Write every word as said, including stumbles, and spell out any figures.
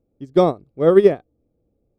He's gone. Where are we at?